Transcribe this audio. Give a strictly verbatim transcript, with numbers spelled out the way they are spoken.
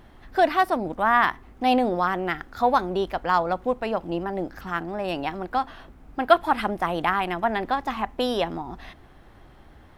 คือถ้าสมมุติว่าในหนึ่งวันน่ะเขาหวังดีกับเราแล้วพูดประโยคนี้มาหนึ่งครั้งอะไรอย่างเงี้ยมันก็มันก็พอทำใจได้นะวันนั้นก็จะแฮปปี้อะหมอ